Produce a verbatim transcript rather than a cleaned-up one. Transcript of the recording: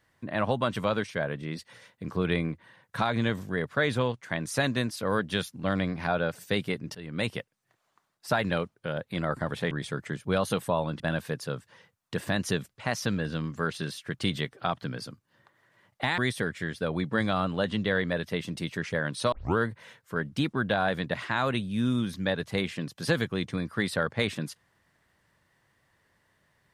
and a whole bunch of other strategies, including cognitive reappraisal, transcendence, or just learning how to fake it until you make it. Side note, uh, in our conversation, researchers, we also fall into benefits of defensive pessimism versus strategic optimism. As researchers, though, we bring on legendary meditation teacher Sharon Salzberg for a deeper dive into how to use meditation specifically to increase our patience.